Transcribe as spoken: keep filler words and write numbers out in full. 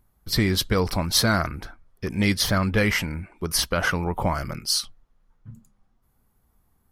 The city is built on sand. It needs foundation with special requirements.